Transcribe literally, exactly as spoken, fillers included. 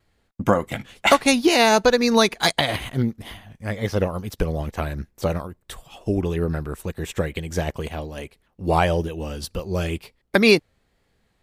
broken. Okay, yeah, but I mean, like, I, I, I'm, I guess I don't remember. It's been a long time, so I don't totally remember Flicker Strike and exactly how, like, wild it was. But, like, I mean,